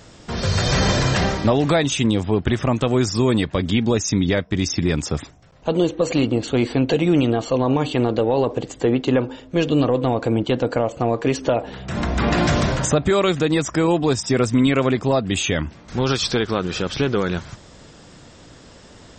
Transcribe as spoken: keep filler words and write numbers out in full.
На Луганщине в прифронтовой зоне погибла семья переселенцев. Одно из последних своих интервью Нина Соломахина давала представителям Международного комитета Красного Креста. Саперы в Донецкой области разминировали кладбище. Мы уже четыре кладбища обследовали.